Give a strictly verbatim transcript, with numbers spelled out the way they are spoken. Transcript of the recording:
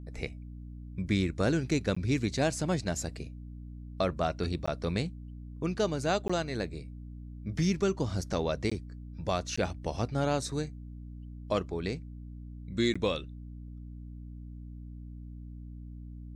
थे। बीरबल उनके गंभीर विचार समझ ना सके और बातों ही बातों में उनका मजाक उड़ाने लगे। बीरबल को हंसता हुआ देख बादशाह बहुत नाराज हुए और बोले, बीरबल,